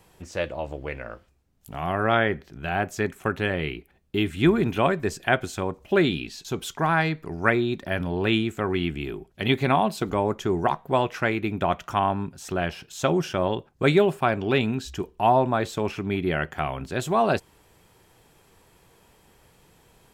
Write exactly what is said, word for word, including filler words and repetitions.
instead of a winner. All right, that's it for today. If you enjoyed this episode, please subscribe, rate, and leave a review. And you can also go to rockwelltrading.com slash social, where you'll find links to all my social media accounts, as well as